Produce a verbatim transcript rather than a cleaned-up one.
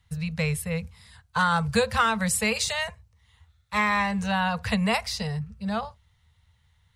Be basic. Um, good conversation and uh, connection, you know?